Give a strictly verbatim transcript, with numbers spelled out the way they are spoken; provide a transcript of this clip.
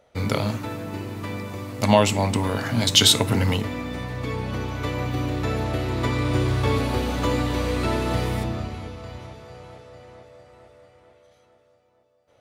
And uh, the Mars One door is just open to me.